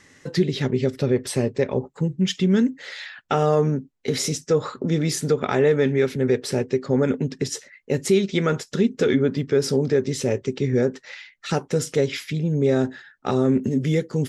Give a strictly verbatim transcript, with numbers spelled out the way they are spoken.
Natürlich habe ich auf der Webseite auch Kundenstimmen. Ähm, es ist doch, wir wissen doch alle, wenn wir auf eine Webseite kommen und es erzählt jemand Dritter über die Person, der die Seite gehört, hat das gleich viel mehr ähm, Wirkung